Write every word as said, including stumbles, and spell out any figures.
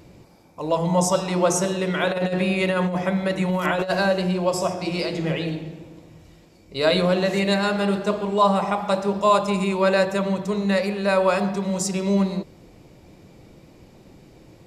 اللهم صل وسلم على نبينا محمد وعلى آله وصحبه أجمعين. يا أيها الذين آمنوا اتقوا الله حق تقاته ولا تموتن إلا وأنتم مسلمون.